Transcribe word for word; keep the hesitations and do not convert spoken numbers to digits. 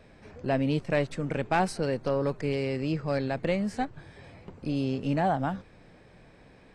La ministra ha hecho un repaso de todo lo que dijo en la prensa y, y nada más.